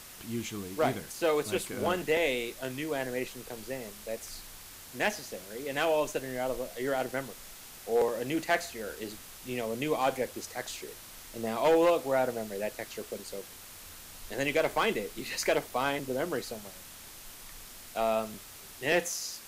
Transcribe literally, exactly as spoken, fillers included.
usually right. either. So it's like, just uh, one day a new animation comes in that's necessary, and now all of a sudden you're out of you're out of memory, or a new texture is you know a new object is textured, and now oh look we're out of memory, that texture put us over, and then you got to find it. You just got to find the memory somewhere. Um, it's